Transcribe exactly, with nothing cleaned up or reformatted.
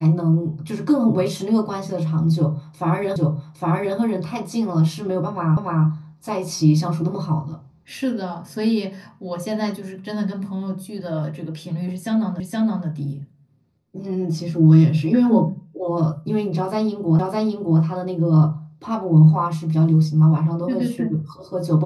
才能就是更维持那个关系的长久，反而人久，反而人和人太近了是没有办法办法在一起相处那么好的。是的，所以我现在就是真的跟朋友聚的这个频率是相当的相当的低。嗯，其实我也是，因为我我因为你知道在英国，知道在英国它的那个 pub 文化是比较流行嘛，晚上都会去对对对。喝喝酒。